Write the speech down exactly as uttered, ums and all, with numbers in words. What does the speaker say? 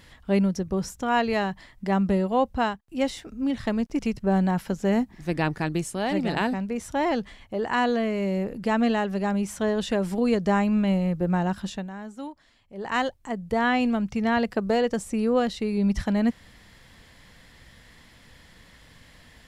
ראינו את זה באוסטרליה, גם באירופה. יש מלחמת עיתית בענף הזה. וגם כאן בישראל, וגם אל-על? כאן בישראל. אל-על, גם אל-על וגם ישראל שעברו ידיים במהלך השנה הזו. אל-על עדיין ממתינה לקבל את הסיוע שהיא מתחננת.